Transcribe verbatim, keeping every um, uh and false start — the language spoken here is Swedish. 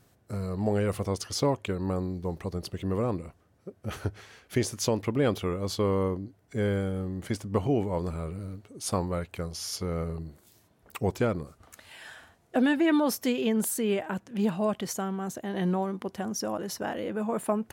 Uh, många gör fantastiska saker, men de pratar inte så mycket med varandra. Finns det ett sådant problem, tror du? Alltså, uh, finns det behov av den här uh, samverkans uh, åtgärderna? Ja, men vi måste inse att vi har tillsammans en enorm potential i Sverige. Vi har fantastiska